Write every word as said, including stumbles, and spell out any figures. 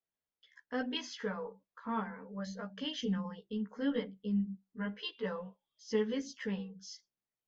A bistro car was occasionally included in Rapido service trains.